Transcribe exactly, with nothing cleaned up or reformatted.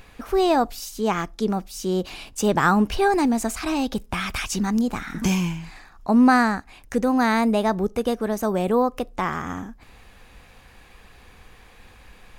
후회 없이 아낌없이 제 마음 표현하면서 살아야겠다 다짐합니다. 네. 엄마, 그동안 내가 못되게 굴어서 외로웠겠다.